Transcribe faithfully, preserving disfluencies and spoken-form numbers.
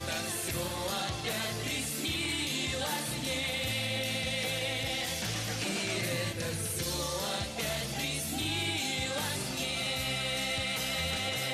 Так все опять приснилось мне. И это все опять приснилось мне.